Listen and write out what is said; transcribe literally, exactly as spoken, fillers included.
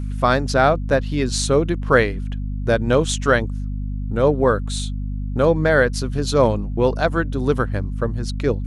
finds out that he is so depraved that no strength, no works, no merits of his own will ever deliver him from his guilt.